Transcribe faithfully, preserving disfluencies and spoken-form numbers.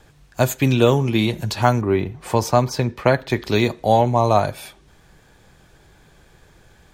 I've been lonely and hungry for something practically all my life.